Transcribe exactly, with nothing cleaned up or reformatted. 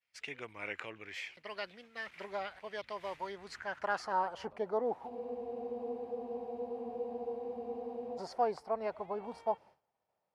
Skiego Marek Olbryś. Droga gminna, droga powiatowa, wojewódzka, trasa szybkiego ruchu. Ze swojej strony jako województwo